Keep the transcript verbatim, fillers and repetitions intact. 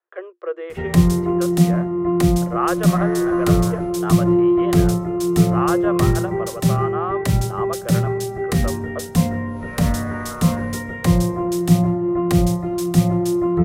उत्तराखण्ड प्रदेशे स्थितस्य राजमहल नगरस्य नामधेयेन राजमहल पर्वतानां नामकरणं कृतम् अस्ति।